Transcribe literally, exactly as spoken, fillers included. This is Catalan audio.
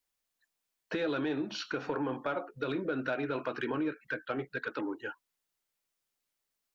Té elements que formen part de l'Inventari del Patrimoni Arquitectònic de Catalunya.